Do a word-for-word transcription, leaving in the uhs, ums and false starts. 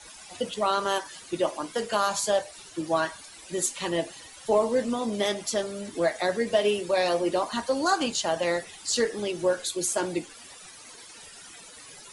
the drama. We don't want the gossip. We want this kind of forward momentum where everybody, while we don't have to love each other, certainly works with some degree